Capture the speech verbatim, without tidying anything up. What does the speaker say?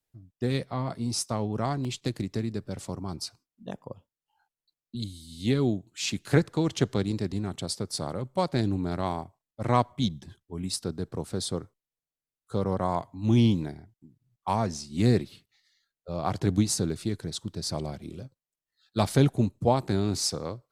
de a instaura niște criterii de performanță. De acord. Eu și cred că orice părinte din această țară poate enumera rapid o listă de profesori cărora mâine, azi, ieri, ar trebui să le fie crescute salariile. La fel cum poate însă